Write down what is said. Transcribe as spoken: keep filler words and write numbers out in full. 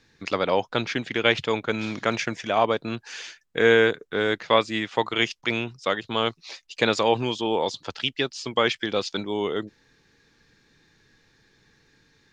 mittlerweile auch ganz schön viele Rechte und können ganz schön viele Arbeiten äh, äh, quasi vor Gericht bringen, sage ich mal. Ich kenne das auch nur so aus dem Vertrieb jetzt zum Beispiel, dass wenn du irgendwie